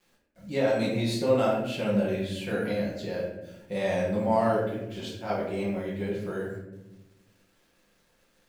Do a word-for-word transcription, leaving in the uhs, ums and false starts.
Yeah, I mean, he's still not shown that he's sure hands yet. And Lamar could just have a game where he goes for